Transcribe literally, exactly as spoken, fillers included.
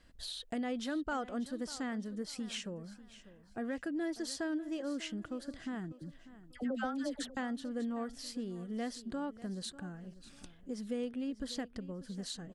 and I jump out onto the sands of the seashore. I recognize the sound of the ocean close at hand. The boundless expanse of the North Sea, less dark than the sky, is vaguely perceptible to the sight.